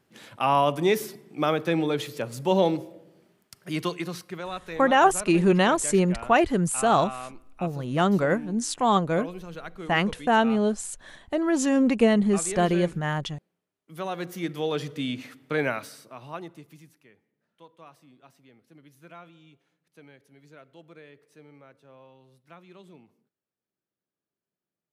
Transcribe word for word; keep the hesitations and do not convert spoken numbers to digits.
Twardowski, who now seemed quite himself, only younger and stronger, thanked Famulus and resumed again his study of magic.